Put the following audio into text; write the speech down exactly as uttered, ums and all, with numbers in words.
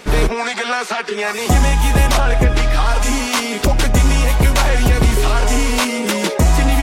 ਤੇ ਹੁਣ ਗੱਲਾਂ ਸਾਡੀਆਂ ਨਹੀਂ ਜਿਵੇਂ ਕਿਦੇ ਨਾਲ ਗੱਡੀ ਖਾਦੀ ਠੁੱਕ ਜਿੰਨੀ ਇੱਕ ਵੈਰੀਆਂ ਦੀ ਸਾਡੀ